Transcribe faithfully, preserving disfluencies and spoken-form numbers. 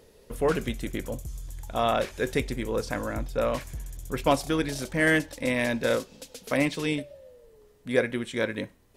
afford to be two people, uh, take two people this time around. So responsibilities as a parent and uh, financially, you got to do what you got to do.